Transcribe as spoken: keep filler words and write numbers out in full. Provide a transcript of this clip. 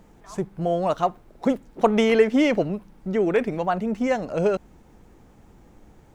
สิบโมงเหรอครับเฮ้ยพอดีเลยพี่ผมอยู่ได้ถึงประมาณเที่ยงเออ